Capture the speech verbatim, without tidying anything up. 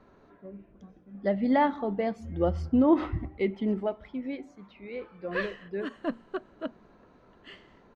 La villa Robertsdorfsno est une voie privée située dans le de